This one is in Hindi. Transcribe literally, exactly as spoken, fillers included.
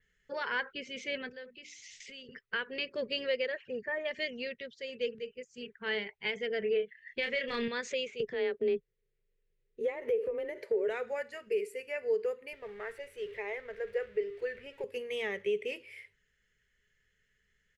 तो आप किसी से मतलब कि सीख आपने कुकिंग वगैरह सीखा या फिर यूट्यूब से ही देख देख के सीखा है ऐसे करके, या फिर मम्मा से ही सीखा है आपने? यार देखो, मैंने थोड़ा बहुत जो बेसिक है वो तो अपनी मम्मा से सीखा है, मतलब जब बिल्कुल भी कुकिंग नहीं आती थी